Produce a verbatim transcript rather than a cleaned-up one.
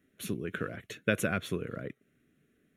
absolutely correct. That's absolutely right.